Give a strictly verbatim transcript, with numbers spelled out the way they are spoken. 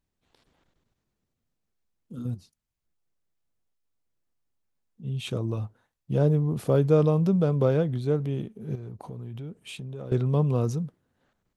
Evet. İnşallah. Yani bu faydalandım ben, bayağı güzel bir e, konuydu. Şimdi ayrılmam lazım.